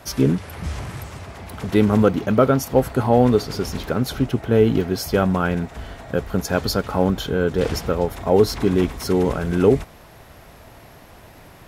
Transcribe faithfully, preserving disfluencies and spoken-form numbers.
Skin. Mit dem haben wir die Ember Guns draufgehauen. Das ist jetzt nicht ganz Free-to-Play. Ihr wisst ja, mein äh, Prinz Herpes Account, äh, der ist darauf ausgelegt, so ein Low